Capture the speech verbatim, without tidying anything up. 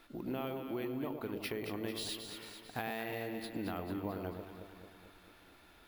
No, we're not going to cheat on this, and no, we won't have